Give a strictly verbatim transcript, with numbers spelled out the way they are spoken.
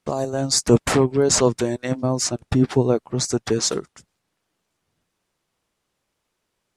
silence the progress of the animals and people across the desert.